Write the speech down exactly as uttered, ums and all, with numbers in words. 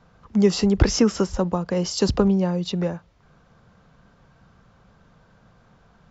мне все не просился собака я сейчас поменяю тебя